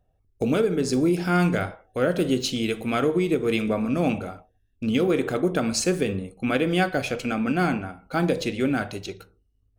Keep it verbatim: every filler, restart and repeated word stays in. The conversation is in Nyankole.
Omwebembezi w'ihanga orategekire kumara obwire buringwa munonga ni Yoweri Kaguta Museveni kumara emyaka ashatu na munana kandi akiriyo nategeka.